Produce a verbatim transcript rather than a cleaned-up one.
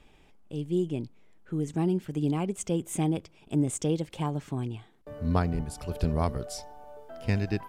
a vegan who is running for the United States Senate in the state of California. My name is Clifton Roberts, candidate